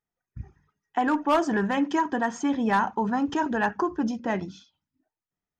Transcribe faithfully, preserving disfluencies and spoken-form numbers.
Elle oppose le vainqueur de la Serie A au vainqueur de la Coupe d'Italie.